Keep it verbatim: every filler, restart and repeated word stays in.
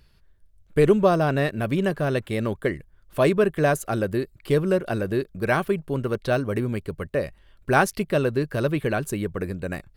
பெரும்பாலான நவீனகால கேனோக்கள் fibre class அல்லது Kevlar அல்லது கிராஃபைட் போன்றவற்றால் வடிவமைக்கப்பட்ட பிளாஸ்டிக் அல்லது கலவைகளால் செய்யப்படுகின்றன.